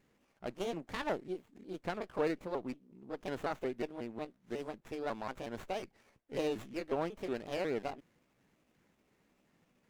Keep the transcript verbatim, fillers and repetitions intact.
again, kind of you, you kind of equate it to what we what Kennesaw State did when we went they went to uh, Montana State. Is you're going to an area that